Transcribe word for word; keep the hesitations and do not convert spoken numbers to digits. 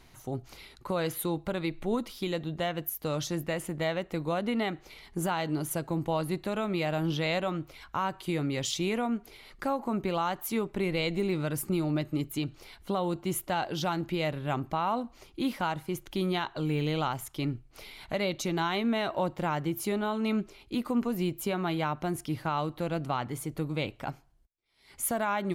koje su prvi put hiljadu devetsto šezdeset devete. godine zajedno sa kompozitorom i aranžerom Akijom Yaširom kao kompilaciju priredili vrsni umetnici, flautista Jean-Pierre Rampal i harfistkinja Lili Laskin. Reč je naime o tradicionalnim i kompozicijama japanskih autora dvadesetog veka. Saradnju